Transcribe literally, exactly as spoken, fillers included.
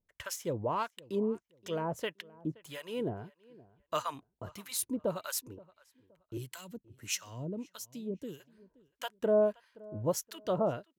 काष्ठस्य वाक् in closet इत्यनेन अहम् अतिविस्मितः अस्मि, एतावत् विशालम् अस्ति यत् तत्र वस्तुतः